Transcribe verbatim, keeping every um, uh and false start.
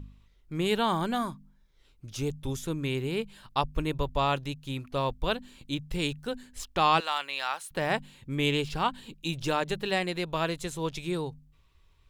में र्‌हान आं जे तुस मेरे अपने बपार दी कीमता उप्पर इत्थै इक स्टाल लाने आस्तै मेरे शा इजाज़त लैने दे बारे च सोचगेओ।